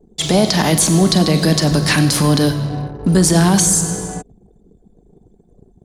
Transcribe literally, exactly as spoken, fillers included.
später als Mutter der Götter bekannt wurde, besaß